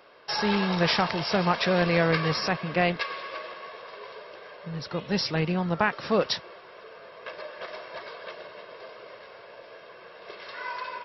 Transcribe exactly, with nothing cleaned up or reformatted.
seeing the shuttle so much earlier in this second game. And it's got this lady on the back foot.